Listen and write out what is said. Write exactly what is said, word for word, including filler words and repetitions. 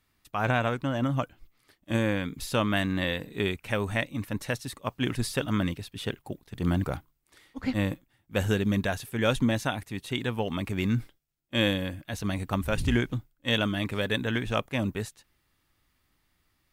spejder er der jo ikke noget andet hold. Øh, så man øh, kan jo have en fantastisk oplevelse, selvom man ikke er specielt god til det, man gør. Okay. Øh, hvad hedder det? Men der er selvfølgelig også masser af aktiviteter, hvor man kan vinde. Øh, altså man kan komme først i løbet, eller man kan være den, der løser opgaven bedst.